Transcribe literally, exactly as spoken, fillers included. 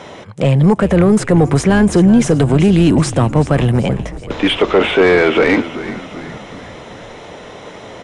Enemu katalonskemu poslancu niso dovolili vstopa v parlament. Tisto, kar se je zaenkrat